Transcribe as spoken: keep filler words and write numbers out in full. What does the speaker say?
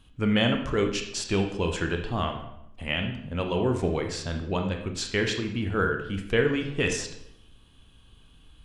The man approached still closer to Tom, and, in a lower voice and one that could scarcely be heard, he fairly hissed,